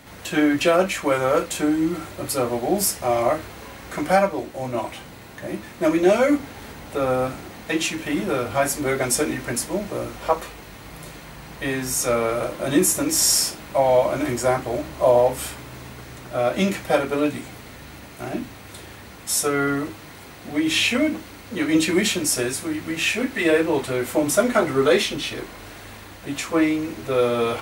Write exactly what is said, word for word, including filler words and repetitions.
to judge whether two observables are compatible or not. Okay? Now we know the H U P, the Heisenberg uncertainty principle, the H U P, is uh, an instance or an example of uh, incompatibility. Right? So we should, you know, intuition says we, we should be able to form some kind of relationship between the